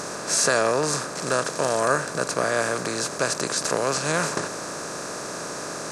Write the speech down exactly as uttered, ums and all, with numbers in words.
cells that are, that's why I have these plastic straws here.